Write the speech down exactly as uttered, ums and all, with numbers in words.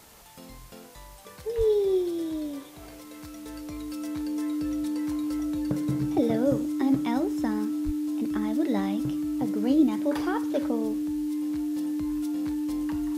Whee! Hello, I'm Elsa, and I would like a green apple popsicle.